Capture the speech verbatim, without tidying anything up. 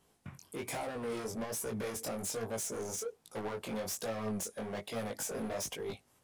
economy is mostly based on services, the working of stones, and mechanics industry.